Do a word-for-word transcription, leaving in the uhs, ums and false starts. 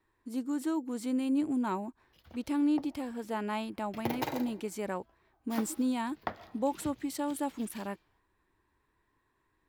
जिगुजौ गुजिनैनि उनाव बिथांनि दिथाहोजानाय दावबायनायफोरनि गेजेराव मोनस्निया बक्स अफिसाव जाफुंसाराखै।